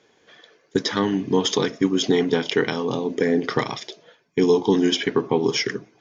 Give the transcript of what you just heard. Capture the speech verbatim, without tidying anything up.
The town most likely was named after L. L. Bancroft, a local newspaper publisher.